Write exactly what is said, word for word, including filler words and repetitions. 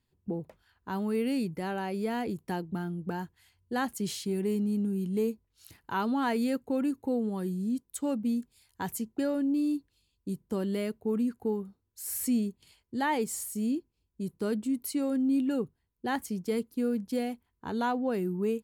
pọ̀ àwọn eré ìdárayá ìta gbangba láti ṣeré nínú ilé. Àwọn ààyè koríko wọ̀nyí tóbi àti pé ó ní ìtọ́lẹ̀ koríko sí láìsí ìtọ́jú tí ó nílò láti jẹ́ kí ó jẹ́ aláwọ̀ ewé.